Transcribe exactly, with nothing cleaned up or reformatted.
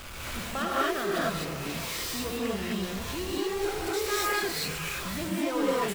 Υπάρχουν άνθρωποι οι οποίοι είναι προστάτες. Δεν είναι όλοι